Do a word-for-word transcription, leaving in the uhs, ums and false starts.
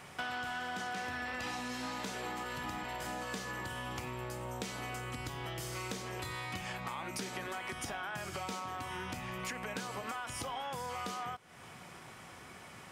I'm ticking like a time bomb, tripping over my soul.